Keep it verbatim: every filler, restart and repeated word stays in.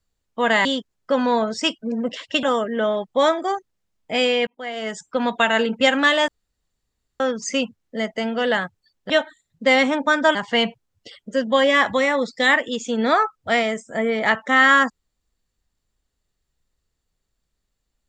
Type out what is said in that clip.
por ahí, como sí, que lo, lo pongo, eh, pues como para limpiar malas, sí, le tengo la, yo de vez en cuando la fe. Entonces voy a, voy a buscar y si no, pues eh, acá